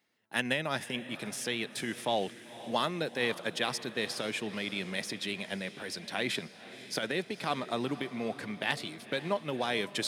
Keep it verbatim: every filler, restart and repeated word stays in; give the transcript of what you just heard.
And then I think you can see it twofold. One, that they've adjusted their social media messaging and their presentation. So they've become a little bit more combative, but not in a way of just